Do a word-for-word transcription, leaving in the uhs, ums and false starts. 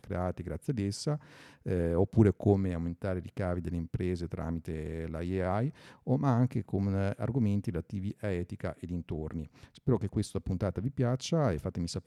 creati grazie ad essa, eh, oppure come aumentare i ricavi delle imprese tramite la A I, o, ma anche con eh, argomenti relativi a etica e dintorni. Spero che questa puntata vi piaccia e fatemi sapere